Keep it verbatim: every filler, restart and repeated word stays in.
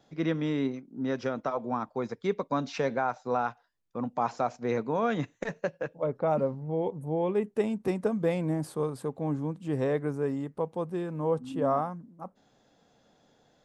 queria me, me adiantar alguma coisa aqui para quando chegasse lá eu não passasse vergonha. Ué, cara, vô- vôlei tem, tem também, né? Seu, seu conjunto de regras aí para poder nortear a